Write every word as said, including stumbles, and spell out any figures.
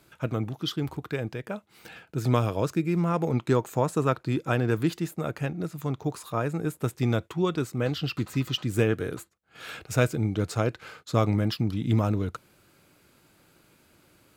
hat man ein Buch geschrieben, Cook der Entdecker, das ich mal herausgegeben habe. Und Georg Forster sagt, die, eine der wichtigsten Erkenntnisse von Cooks Reisen ist, dass die Natur des Menschen spezifisch dieselbe ist. Das heißt, in der Zeit sagen Menschen wie Immanuel